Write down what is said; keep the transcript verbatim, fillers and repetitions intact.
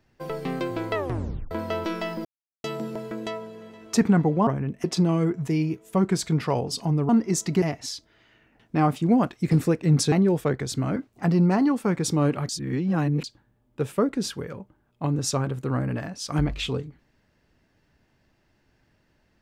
Tip number one, and to know the focus controls on the run is to get S. Now, if you want, you can flick into manual focus mode, and in manual focus mode, I see the focus wheel on the side of the Ronin S. I'm actually